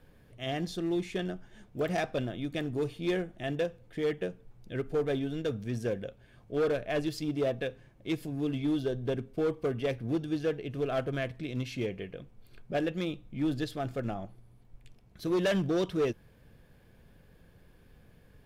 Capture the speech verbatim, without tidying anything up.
and solution. What happened? You can go here and create a report by using the wizard, or as you see that if we will use the report project with wizard, it will automatically initiate it. But let me use this one for now. So we learned both ways.